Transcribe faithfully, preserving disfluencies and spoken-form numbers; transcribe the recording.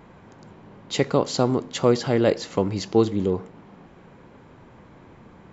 Check out some choice highlights from his post below.